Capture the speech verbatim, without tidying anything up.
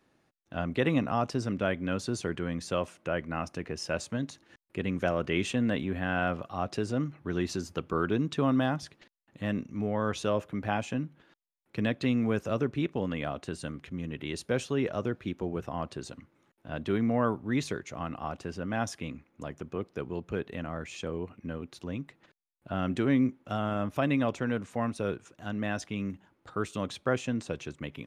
Um, getting an autism diagnosis or doing self-diagnostic assessment, getting validation that you have autism releases the burden to unmask and more self-compassion. Connecting with other people in the autism community, especially other people with autism. Uh, doing more research on autism masking, like the book that we'll put in our show notes link. Um, doing, uh, finding alternative forms of unmasking personal expression, such as making